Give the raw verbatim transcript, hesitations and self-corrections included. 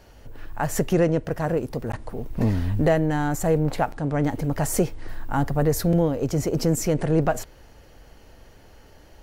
uh, sekiranya perkara itu berlaku. Hmm. Dan uh, saya mengucapkan banyak terima kasih uh, kepada semua agensi-agensi yang terlibat